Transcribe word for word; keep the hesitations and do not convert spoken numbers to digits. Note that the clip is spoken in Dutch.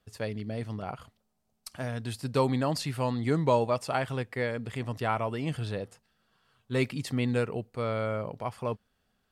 de twee niet mee vandaag. Uh, dus de dominantie van Jumbo, wat ze eigenlijk uh, begin van het jaar hadden ingezet, leek iets minder op, uh, op afgelopen